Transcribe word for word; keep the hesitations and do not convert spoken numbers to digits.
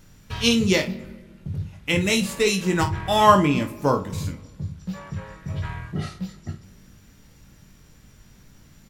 in yet, and they staging an army in Ferguson.